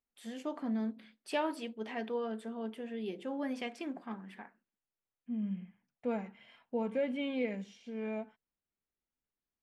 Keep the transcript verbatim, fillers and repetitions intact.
只是说可能交集不太多了之后，就是也就问一下近况的事儿。嗯，对，我最近也是。